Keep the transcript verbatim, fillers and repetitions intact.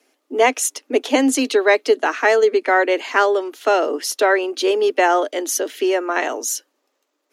Next, Mackenzie directed the highly regarded Hallam Foe, starring Jamie Bell and Sophia Myles.